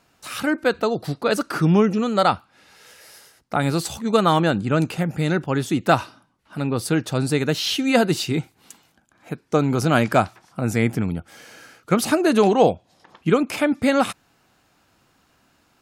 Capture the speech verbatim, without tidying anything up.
살을 뺐다고 국가에서 금을 주는 나라, 땅에서 석유가 나오면 이런 캠페인을 벌일 수 있다 하는 것을 전 세계에다 시위하듯이 했던 것은 아닐까 하는 생각이 드는군요. 그럼 상대적으로 이런 캠페인을